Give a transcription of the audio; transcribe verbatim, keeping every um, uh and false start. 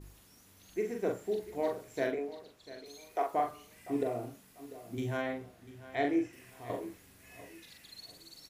This is a food court selling tapak kuda behind Alice's house.